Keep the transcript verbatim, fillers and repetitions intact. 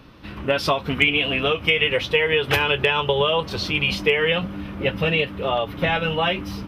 That's all conveniently located. Our stereo is mounted down below. It's a C D stereo. You have plenty of uh, cabin lights.